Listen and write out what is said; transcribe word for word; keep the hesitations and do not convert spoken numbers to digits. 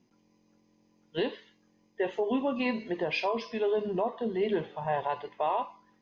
Riff, der vorübergehend mit der Schauspielerin Lotte Ledl verheiratet war.